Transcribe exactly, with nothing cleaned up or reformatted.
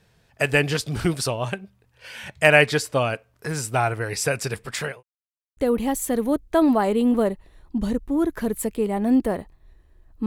and then just moves on. And I just thought, this is not a very sensitive portrayal. तेवढ्या सर्वोत्तम वायरिंगवर भरपूर खर्च केल्यानंतर